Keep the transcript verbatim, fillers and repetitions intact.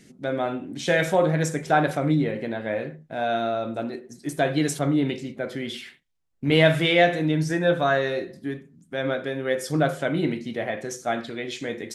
wenn man, stell dir vor, du hättest eine kleine Familie generell, ähm, dann ist da jedes Familienmitglied natürlich mehr wert in dem Sinne, weil du, wenn, man, wenn du jetzt hundert Familienmitglieder hättest, rein theoretisch mit